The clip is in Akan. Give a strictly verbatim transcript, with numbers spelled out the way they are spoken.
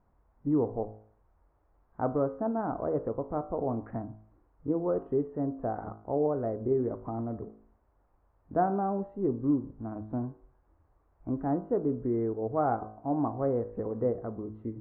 bi wɔ hɔ. Abrɔsan a ɔyɛ fɛ papaapa wɔ Nkran Yewa Trade Center a ɔwɔ Liberia kwan no do. Dan no ahosuo yɛ blue na nson. Nkansia bebree wɔ hɔ a ɔma hɔ yɛ fɛw dɛ aburokyiri.